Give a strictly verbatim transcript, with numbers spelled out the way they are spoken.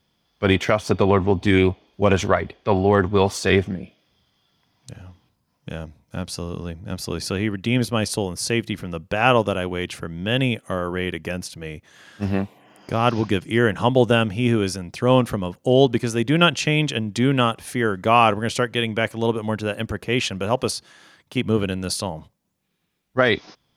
but he trusts that the Lord will do what is right. The Lord will save me. Yeah, yeah, absolutely, absolutely. So he redeems my soul in safety from the battle that I wage, for many are arrayed against me. Mm-hmm. God will give ear and humble them, he who is enthroned from of old, because they do not change and do not fear God. We're going to start getting back a little bit more to that imprecation, but help us keep moving in this psalm. Right.